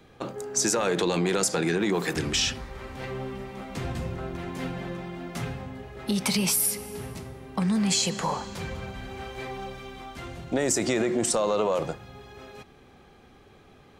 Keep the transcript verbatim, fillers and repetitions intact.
Size ait olan miras belgeleri yok edilmiş. İdris, onun işi bu. Neyse ki yedek müstahaları vardı.